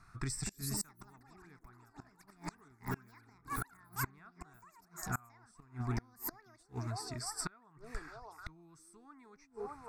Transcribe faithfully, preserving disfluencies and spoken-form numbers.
триста шестьдесят была более понятная, более понятная, а у Sony были сложности с целым, то Sony очень